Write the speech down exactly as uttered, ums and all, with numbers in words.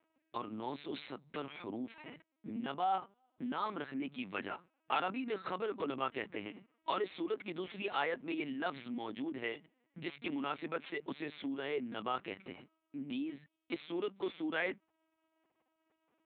और नौ सौ सत्तर हरूफ है। नबा नाम रखने की वजह, अरबी में खबर को नबा कहते हैं और इस सूरत की दूसरी आयत में ये लफ्ज मौजूद है जिसकी मुनासिबत से उसे सूरह नबा कहते हैं। नीज इस सूरत को सूरह